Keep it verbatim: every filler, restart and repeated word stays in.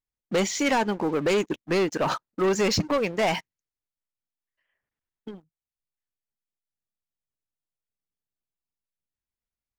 메시라는 곡을 매일, 매일 들어. 로즈의 신곡인데, 음,